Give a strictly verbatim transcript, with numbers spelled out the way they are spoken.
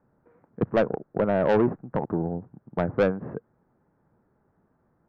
It's like when I always talk to my friends